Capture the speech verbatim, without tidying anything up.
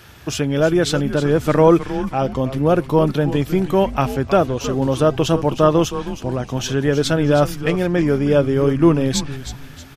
En el área sanitaria de Ferrol, al continuar con treinta y cinco afectados, según los datos aportados por la Consejería de Sanidad en el mediodía de hoy lunes.